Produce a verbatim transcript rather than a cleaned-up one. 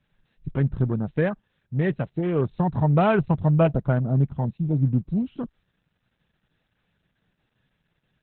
C'est pas une très bonne affaire, mais ça fait euh, cent trente balles. cent trente balles, tu as quand même un écran de six virgule deux pouces.